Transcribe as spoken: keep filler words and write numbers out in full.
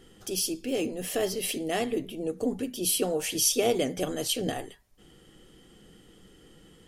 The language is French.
participé à une phase finale d'une compétition officielle internationale.